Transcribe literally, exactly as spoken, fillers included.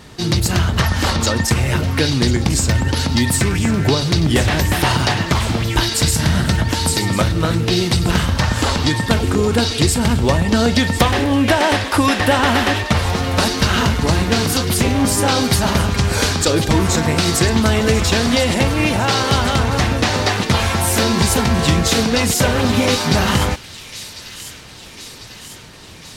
在這刻跟你戀神，如千滾一發，不自信，情慢慢變吧，越不顧得其實懷內越放得豁達，不怕懷內逐漸收窄，再抱着你這迷離長夜起下，心與心完全未想抑壓。